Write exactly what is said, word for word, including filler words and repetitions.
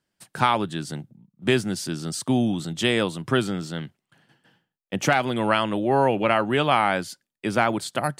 colleges and businesses and schools and jails and prisons and and traveling around the world, what I realized is I would start